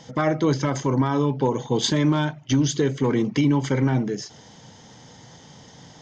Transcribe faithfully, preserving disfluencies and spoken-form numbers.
El reparto está formado por Josema Yuste Florentino Fernández.